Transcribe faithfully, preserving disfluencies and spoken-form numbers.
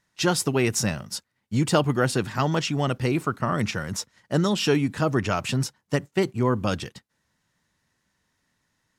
Just the way it sounds. You tell Progressive how much you want to pay for car insurance, and they'll show you coverage options that fit your budget.